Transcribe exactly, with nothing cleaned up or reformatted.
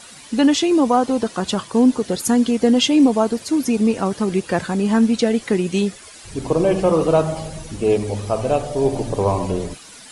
د نشي موادو د قاچاق کوونکو ترڅنګ د نشي موادو څو زیرمې او تولید کارخانې هم ویجاړې کړي دي. د کورنیو چارو وزارت د مخدره توکو پر وړاندې